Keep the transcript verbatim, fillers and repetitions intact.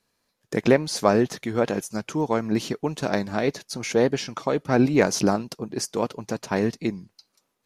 Der Glemswald gehört als naturräumliche Untereinheit zum Schwäbischen Keuper-Liasland und ist dort unterteilt in